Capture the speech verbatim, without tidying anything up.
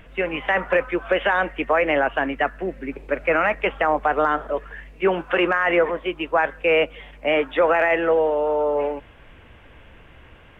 sempre più pesanti poi nella sanità pubblica, perché non è che stiamo parlando di un primario così, di qualche eh, giocarello